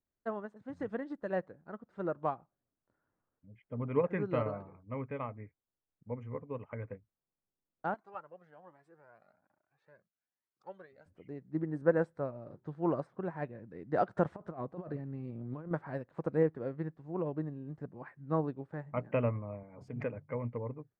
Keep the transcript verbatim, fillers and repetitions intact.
هو بس في في رينج الثلاثه، انا كنت في الاربعه. ماشي. طب ودلوقتي الحدود انت الأر- ناوي تلعب ايه؟ بابجي برضه ولا حاجه تاني؟ اه طبعا انا بابجي عمري ما هسيبها، عشان عمري يا اسطى، ماشي. دي, دي بالنسبه لي يا اسطى طفوله اصلا، كل حاجه دي, دي اكتر فتره اعتبر يعني مهمه في حياتك، الفتره اللي هي بتبقى بين الطفوله وبين اللي انت تبقى واحد ناضج وفاهم يعني. حتى لما سبت الاكونت برضه؟